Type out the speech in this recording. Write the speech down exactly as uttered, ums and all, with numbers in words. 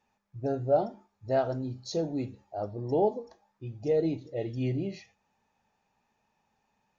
Baba daɣen yettawi-d abelluḍ, iggar-it ar yirij.